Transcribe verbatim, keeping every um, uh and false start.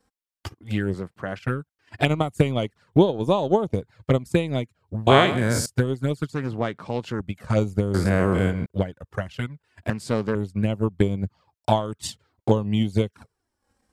years of pressure. And I'm not saying like, well, it was all worth it, but I'm saying like, whiteness, there is no such thing as white culture because there's never been white oppression. And so there's never been art or music